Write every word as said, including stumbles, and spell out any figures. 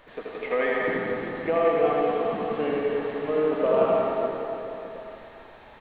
The train is going up to move up.